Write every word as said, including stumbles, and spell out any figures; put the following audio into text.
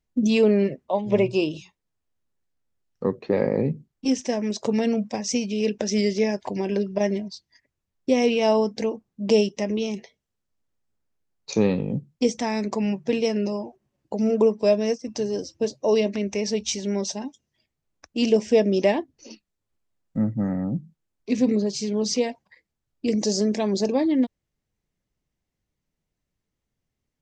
y un hombre Mm, gay. ok. Y estábamos como en un pasillo y el pasillo lleva como a los baños. Y había otro gay también. Sí. Y estaban como peleando como un grupo de amigas. Entonces, pues obviamente soy chismosa y lo fui a mirar Ujú. y fuimos a chismosear. Y entonces entramos al baño, ¿no?